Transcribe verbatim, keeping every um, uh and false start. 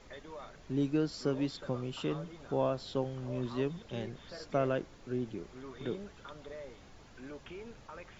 Legal Service Commission, Hua Song Museum and Starlight Radio.